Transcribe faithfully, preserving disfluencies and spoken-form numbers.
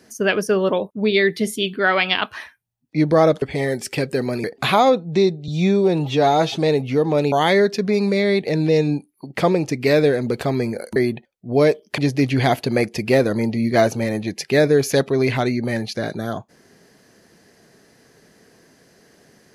So that was a little weird to see growing up. You brought up your parents kept their money. How did you and Josh manage your money prior to being married and then coming together and becoming married? What just did you have to make together? I mean, do you guys manage it together, separately? How do you manage that now?